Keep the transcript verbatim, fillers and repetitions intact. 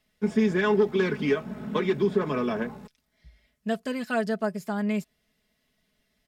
हैं उनको क्लियर किया और ये दूसरा मरहला है। दफ्तर ख़ारजा पाकिस्तान ने